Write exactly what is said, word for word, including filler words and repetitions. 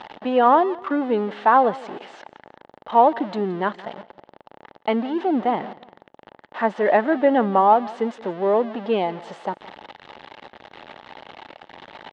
Beyond proving fallacies, Paul could do nothing. And even then, has there ever been a mob since the world began susceptible?